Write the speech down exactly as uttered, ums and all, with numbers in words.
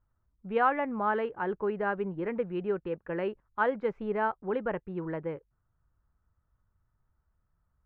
வியாழன் மாலை அல்-கொய்தாவின் இரண்டு வீடியோ டேப்களை அல் ஜசீரா ஒளிபரப்பியுள்ளது.